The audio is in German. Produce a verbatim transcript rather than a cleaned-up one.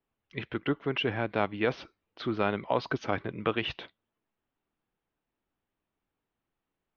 Ich beglückwünsche Herrn Davies zu seinem ausgezeichneten Bericht.